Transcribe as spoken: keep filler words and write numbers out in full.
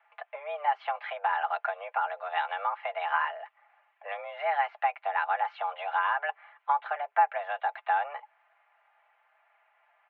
huit nations tribales reconnues par le gouvernement fédéral. Le musée respecte la relation durable entre les peuples autochtones